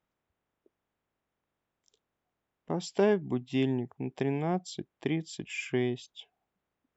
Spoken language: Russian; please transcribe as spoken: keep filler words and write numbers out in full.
поставь будильник на тринадцать тридцать шесть